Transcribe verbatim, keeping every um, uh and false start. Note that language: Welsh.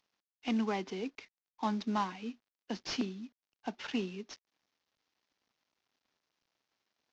enwedig, ond mai, y tu, y pryd.